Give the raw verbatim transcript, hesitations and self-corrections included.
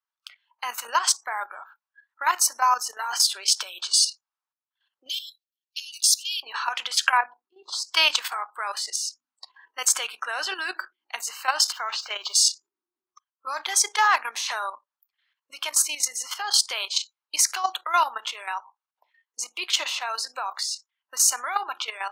And the last paragraph writes about the last three stages. Now, I'll explain you how to describe each stage of our process. Let's take a closer look at the first four stages. What does the diagram show? We can see that the first stage is called raw material. The picture shows a box with some raw material